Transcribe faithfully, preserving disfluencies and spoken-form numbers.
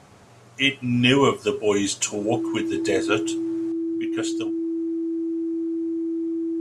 It knew of the boy's talk with the desert because the